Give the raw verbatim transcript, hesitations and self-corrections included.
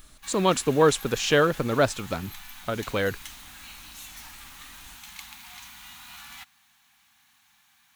So much the worse for the sheriff and the rest of them, I declared.